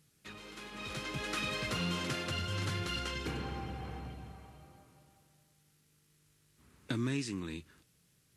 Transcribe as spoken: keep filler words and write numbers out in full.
Amazingly,